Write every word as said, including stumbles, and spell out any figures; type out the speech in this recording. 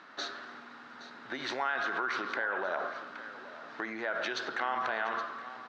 these lines are virtually parallel, where you have just the compound